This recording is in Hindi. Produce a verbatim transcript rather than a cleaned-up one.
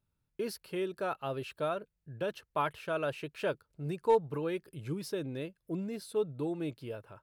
इस खेल का आविष्कार डच पाठशाला शिक्षक निको ब्रोएक ह्युइसेन ने उन्नीस सौ दो में किया था।